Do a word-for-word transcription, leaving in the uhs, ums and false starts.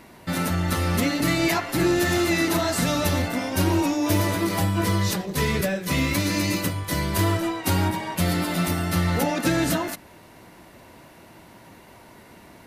Il n'y a plus d'oiseaux pour chanter la vie aux deux enfants.